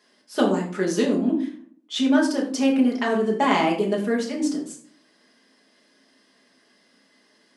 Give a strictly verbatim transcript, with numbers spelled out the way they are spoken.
So I presume she must have taken it out of the bag in the first instance.